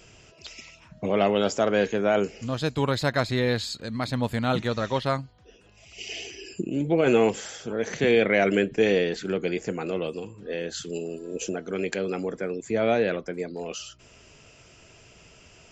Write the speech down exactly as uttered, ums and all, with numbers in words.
Hola, buenas tardes, ¿qué tal? No sé, tu resaca si es más emocional que otra cosa. Bueno, es que realmente es lo que dice Manolo, ¿no? Es, un, es una crónica de una muerte anunciada, ya lo teníamos